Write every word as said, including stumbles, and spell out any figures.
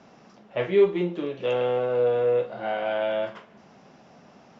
have you been to the uh